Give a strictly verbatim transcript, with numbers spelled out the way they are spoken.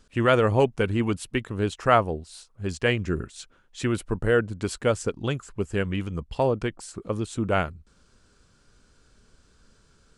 He rather hoped that he would speak of his travels, his dangers. She was prepared to discuss at length with him even the politics of the Sudan.